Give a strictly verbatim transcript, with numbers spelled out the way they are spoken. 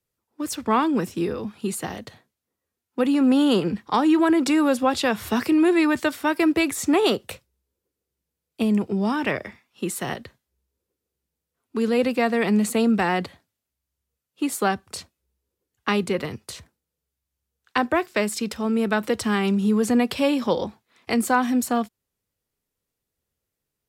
"What's wrong with you?" he said. "What do you mean? All you want to do is watch a fucking movie with a fucking big snake." "In water," he said. We lay together in the same bed. He slept. I didn't. At breakfast, he told me about the time he was in a K-hole and saw himself